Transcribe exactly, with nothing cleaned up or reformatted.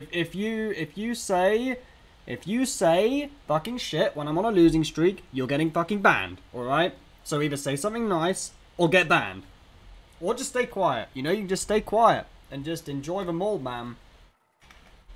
If you, if you say, if you say fucking shit when I'm on a losing streak, you're getting fucking banned, alright? So either say something nice, or get banned. Or just stay quiet. You know, you just stay quiet, and just enjoy the mold, man.